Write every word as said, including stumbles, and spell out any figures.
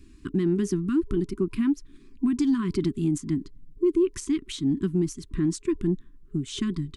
Members of both political camps were delighted at the incident, with the exception of Missus Panstrippen, who shuddered.